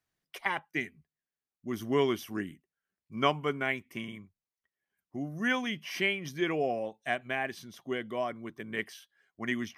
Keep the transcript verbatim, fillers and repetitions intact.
captain was Willis Reed, number nineteen, who really changed it all at Madison Square Garden with the Knicks when he was